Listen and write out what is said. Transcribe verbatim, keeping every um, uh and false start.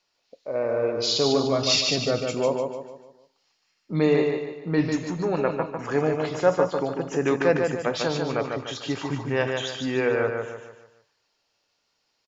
euh, shawarma, chicken kebab, tu vois. Mais, mais du coup, nous, on n'a pas vraiment pris ça parce qu'en fait, c'est local et c'est pas cher. Nous, on a pris tout ce qui est fruits de mer, tout ce qui est, euh,